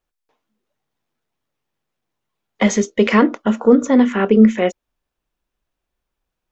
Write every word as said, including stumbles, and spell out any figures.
Es ist bekannt aufgrund seiner farbigen Felsen.